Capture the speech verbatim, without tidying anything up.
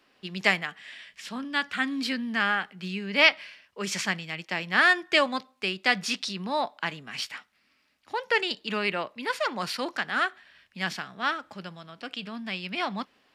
みたいな、そんな単純な理由でお医者さんになりたいなんて思っていた時期もありました。本当にいろいろ、皆さんもそうかな。皆さんは子供の時どんな夢を持って